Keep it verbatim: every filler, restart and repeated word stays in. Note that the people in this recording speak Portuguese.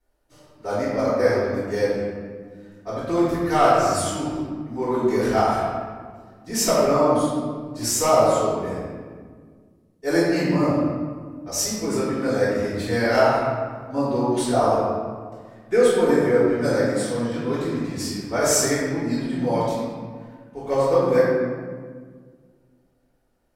Dali para a terra do Negueb, habitou entre Cádiz e Sul, e morou em Guerrar. Disse Abrão de Sara, sua mulher: ela é minha irmã. Assim, pois, Abimeleque, rei de Gerar, mandou buscá-la. Deus, porém, veio a Abimeleque em sonho de noite e lhe disse: vai ser punido de morte por causa da mulher